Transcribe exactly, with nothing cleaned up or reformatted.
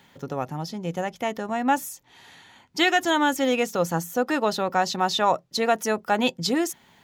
アウトドア楽しんでいただきたいと思います。じゅうがつのマンスリーゲストを早速ご紹介しましょう。じゅうがつよっかにじゅう